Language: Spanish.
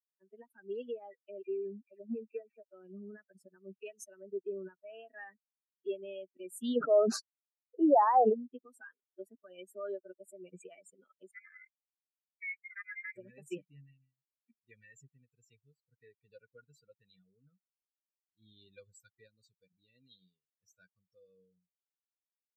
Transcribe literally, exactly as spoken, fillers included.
de la familia, él, él es muy fiel a todo, él es una persona muy fiel, solamente tiene una perra, tiene tres hijos, y ya, él es un tipo sano. Entonces, por eso yo creo que se merecía ese, ¿no? Ese. Diomedes sí tiene, Diomedes sí tiene tres hijos, porque que yo recuerde solo tenía uno, y los está cuidando súper bien, y está con todo,